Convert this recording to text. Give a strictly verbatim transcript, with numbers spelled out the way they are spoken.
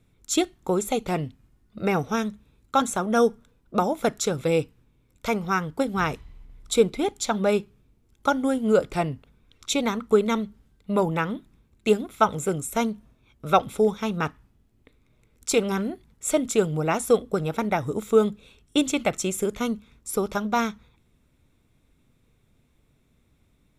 chiếc cối xay thần, mèo hoang, con sáo nâu, báu vật trở về, thành hoàng quê ngoại, truyền thuyết trong mây, con nuôi ngựa thần, chuyên án cuối năm, màu nắng, tiếng vọng rừng xanh, vọng phu hai mặt. Truyện ngắn Sân trường mùa lá rụng của nhà văn Đào Hữu Phương in trên tạp chí Sứ Thanh số tháng ba